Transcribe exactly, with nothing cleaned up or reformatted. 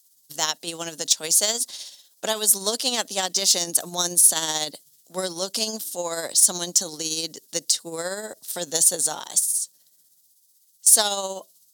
that be one of the choices. But I was looking at the auditions, and one said, we're looking for someone to lead the tour for This Is Us. So